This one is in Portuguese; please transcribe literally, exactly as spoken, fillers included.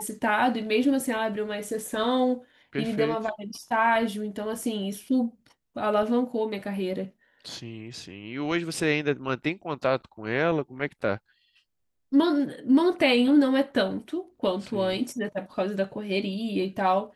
citado, e mesmo assim ela abriu uma exceção e me deu uma Perfeito. vaga de estágio. Então, assim, isso alavancou minha carreira. Sim, sim. E hoje você ainda mantém contato com ela? Como é que tá? Man- Mantenho, não é tanto quanto Sim, antes, até por causa da correria e tal.